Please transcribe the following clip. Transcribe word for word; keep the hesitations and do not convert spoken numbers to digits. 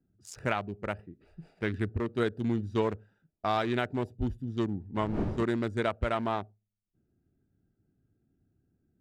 schrábu prachy. Takže proto je to můj vzor. A jinak mám spoustu vzorů. Mám vzory mezi raperama